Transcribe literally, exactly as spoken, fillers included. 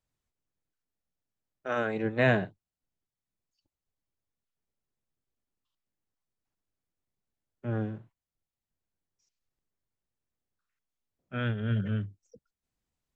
ああ、いるね。うん。うんうんうん。